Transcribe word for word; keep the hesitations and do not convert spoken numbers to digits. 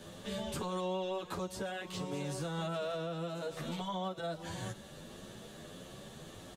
تو رو کتک میزد مادر.